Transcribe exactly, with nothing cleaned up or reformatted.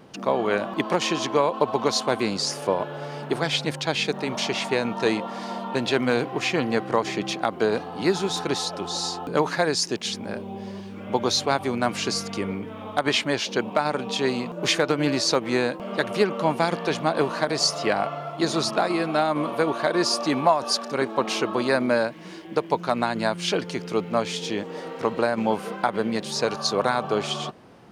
szkoły i prosić Go o błogosławieństwo. I właśnie w czasie tej mszy świętej będziemy usilnie prosić, aby Jezus Chrystus eucharystyczny błogosławił nam wszystkim, abyśmy jeszcze bardziej uświadomili sobie, jak wielką wartość ma Eucharystia. Jezus daje nam w Eucharystii moc, której potrzebujemy do pokonania wszelkich trudności, problemów, aby mieć w sercu radość.